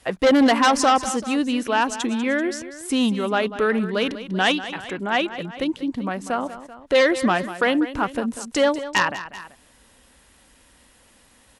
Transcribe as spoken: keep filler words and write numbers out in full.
I've been in the house opposite you these last two years, seeing your light burning late night after night, and thinking to myself, there's my friend Puffin still at it.